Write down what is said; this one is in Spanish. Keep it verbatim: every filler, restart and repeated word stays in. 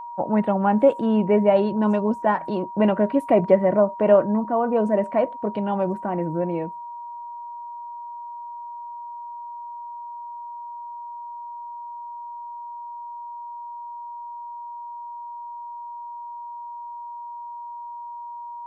muy traumante y desde ahí no me gusta, y bueno, creo que Skype ya cerró, pero nunca volví a usar Skype porque no me gustaban esos sonidos.